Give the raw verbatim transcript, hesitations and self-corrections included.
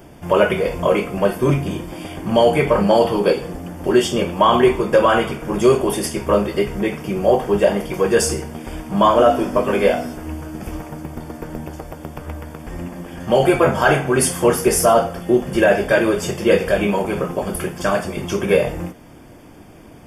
पलट गए और एक मजदूर की मौके पर मौत हो गई। पुलिस ने मामले को दबाने की पुरजोर कोशिश की, परंतु एक व्यक्ति की मौत हो जाने की वजह से मामला तो पकड़ गया। मौके पर भारी पुलिस फोर्स के साथ उप जिलाधिकारी और क्षेत्रीय अधिकारी मौके पर पहुंचकर जांच में जुट गए।